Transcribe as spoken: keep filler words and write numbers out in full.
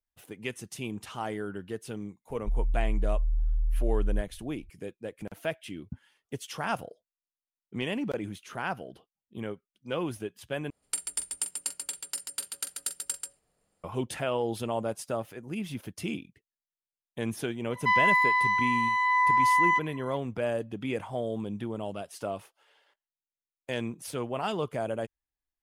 that gets a team tired or gets them quote unquote banged up for the next week that, that can affect you. It's travel. I mean, anybody who's traveled, you know, knows that spending hotels and all that stuff, it leaves you fatigued. And so, you know, it's a benefit to be, to be sleeping in your own bed, to be at home and doing all that stuff. And so when I look at it, I